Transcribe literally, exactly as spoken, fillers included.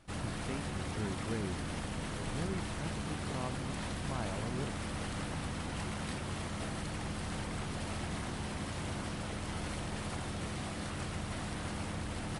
His face was very grave, but Harry presently saw him smile a little.